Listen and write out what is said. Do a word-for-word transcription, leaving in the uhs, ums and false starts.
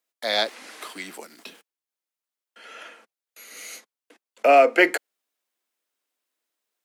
at Cleveland. Uh, big